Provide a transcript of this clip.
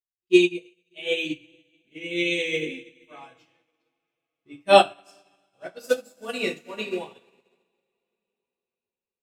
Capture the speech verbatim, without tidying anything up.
in a big project. Because for episodes twenty and twenty-one,